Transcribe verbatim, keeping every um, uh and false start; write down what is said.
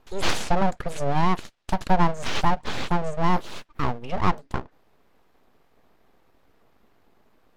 dix selon plusieurs, quatre-vingt-dix-sept virgule soixante-dix-neuf à huit habitants.